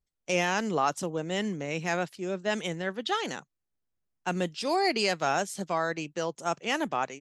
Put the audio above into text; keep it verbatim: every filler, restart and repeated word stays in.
and lots of women may have a few of them in their vagina. A majority of us have already built up antibodies